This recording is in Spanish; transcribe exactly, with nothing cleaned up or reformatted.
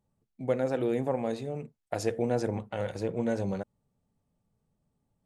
Buena salud de información. Hace una, serma- hace una semana